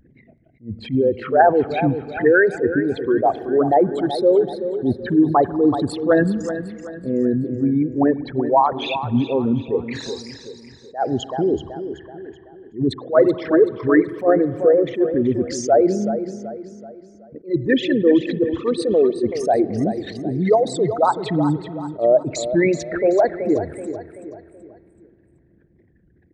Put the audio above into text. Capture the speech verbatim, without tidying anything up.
to uh, travel to Paris. I think it was for about four nights or so with two of my closest friends, and we went to watch the Olympics. That was cool. It was quite a trip, great fun and fellowship. It was exciting. In addition, though, to the personal excitement, we also got to uh, experience collective